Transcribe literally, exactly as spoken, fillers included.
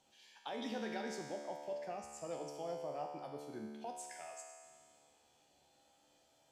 Eigentlich hat er gar nicht so Bock auf Podcasts, hat er uns vorher verraten, aber für den Podcast